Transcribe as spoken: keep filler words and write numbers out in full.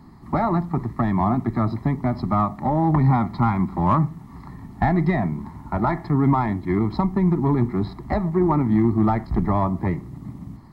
Well, let's put the frame on it because I think that's about all we have time for. And again, I'd like to remind you of something that will interest every one of you who likes to draw and paint.